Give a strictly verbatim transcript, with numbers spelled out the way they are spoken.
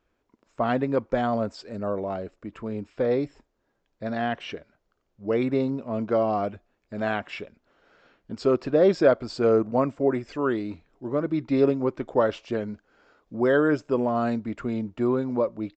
finding a balance in our life between faith and action, waiting on God and action. And so today's episode, one forty-three, we're going to be dealing with the question, where is the line between doing what we